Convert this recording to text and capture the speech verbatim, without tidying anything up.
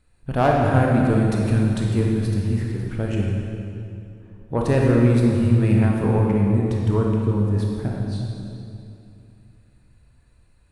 But I'm hardly going to come to give Mister Heathcliff pleasure, whatever reason he may have for ordering Linton to undergo this penance.